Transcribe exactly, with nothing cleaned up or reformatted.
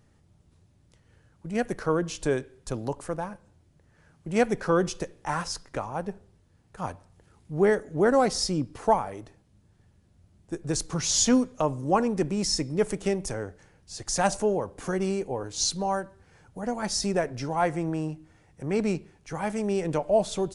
Would you have the courage to, to look for that? Would you have the courage to ask God, God, where, where do I see pride, th- this pursuit of wanting to be significant or successful or pretty or smart? Where do I see that driving me, and maybe driving me into all sorts